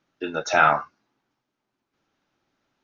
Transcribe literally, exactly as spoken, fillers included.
in the town.